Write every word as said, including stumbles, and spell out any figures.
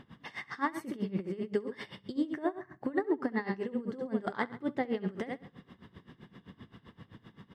ಹಾಸಿಗೆ ಹಿಡಿದಿದ್ದು ಈಗ ಗುಣಮುಖನಾಗಿರುವುದು ಒಂದು ಅದ್ಭುತ ಎಂಬುದರ